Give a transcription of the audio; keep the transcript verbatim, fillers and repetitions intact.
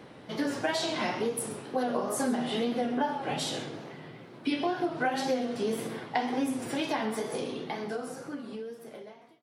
Toothbrushing habits while also measuring their blood pressure. People who brush their teeth at least three times a day and those who use